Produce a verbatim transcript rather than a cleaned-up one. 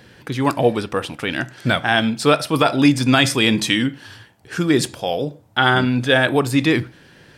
because you weren't always a personal trainer. No. Um, so I suppose that leads nicely into who is Paul and uh, what does he do?